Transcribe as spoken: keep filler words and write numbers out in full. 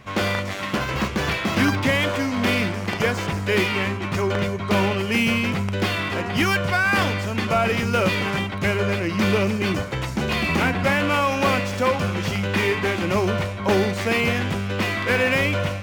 You came to me yesterday and you told me you were gonna leave, that you had found somebody you love better than you love me. My grandma once told me she did, there's an old, old saying that it ain't